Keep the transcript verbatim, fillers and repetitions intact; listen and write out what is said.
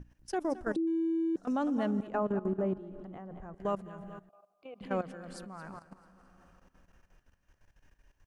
Several persons, among them the elderly lady and Anna Pavlovna, did, however, smile.